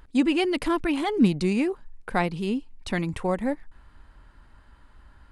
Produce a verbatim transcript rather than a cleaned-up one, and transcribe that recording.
"You begin to comprehend me, do you?" cried he, turning toward her.